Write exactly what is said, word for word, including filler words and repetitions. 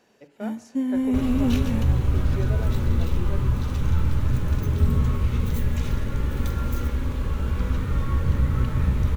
Efes que corresponien en funció de la normativa vigent.